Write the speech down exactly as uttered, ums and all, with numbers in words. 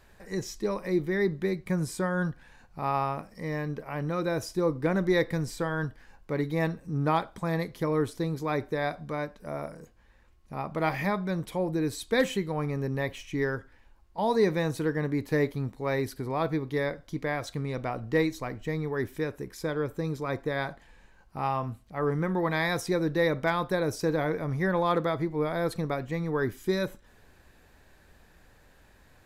is still a very big concern, uh, and I know that's still going to be a concern, but again, not planet killers, things like that. But uh, uh, but I have been told that especially going into next year, all the events that are going to be taking place, because a lot of people get, keep asking me about dates like January fifth, et cetera, things like that. Um, I remember when I asked the other day about that, I said I, I'm hearing a lot about people asking about January fifth.